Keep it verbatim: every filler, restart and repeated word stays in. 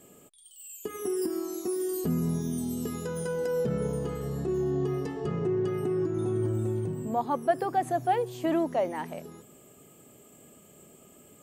मोहब्बतों का सफर शुरू करना है।